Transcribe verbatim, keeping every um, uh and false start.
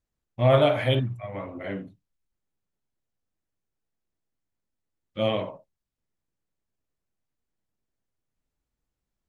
اه لا حلو طبعا بحب. اه